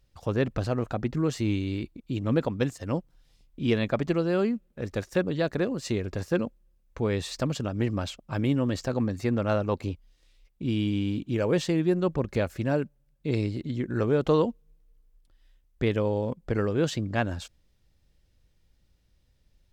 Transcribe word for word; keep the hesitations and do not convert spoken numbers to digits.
joder, pasan los capítulos y, y no me convence, ¿no? Y en el capítulo de hoy, el tercero ya creo, sí, el tercero, pues estamos en las mismas. A mí no me está convenciendo nada Loki. Y, y la voy a seguir viendo porque al final eh, yo lo veo todo, pero, pero lo veo sin ganas.